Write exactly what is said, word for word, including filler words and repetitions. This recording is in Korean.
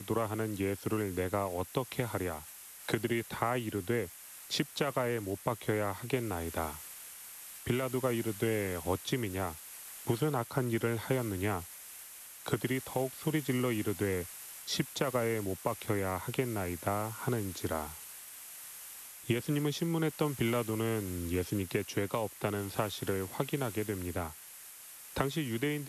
누라 하는 예수를 내가 어떻게 하랴. 그들이 다 이르되 십자가에 못 박혀야 하겠나이다. 빌라도가 이르되 어찌미냐. 무슨 악한 일을 하였느냐. 그들이 더욱 소리질러 이르되 십자가에 못 박혀야 하겠나이다 하는지라. 예수님을 신문했던 빌라도는 예수님께 죄가 없다는 사실을 확인하게 됩니다. 당시 유대인들이